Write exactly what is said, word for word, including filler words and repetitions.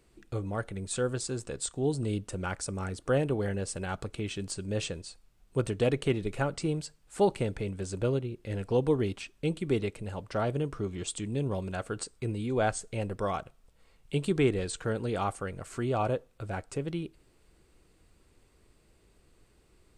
of marketing services that schools need to maximize brand awareness and application submissions. With their dedicated account teams, full campaign visibility, and a global reach, Incubeta can help drive and improve your student enrollment efforts in the U S and abroad. Incubeta is currently offering a free audit of activity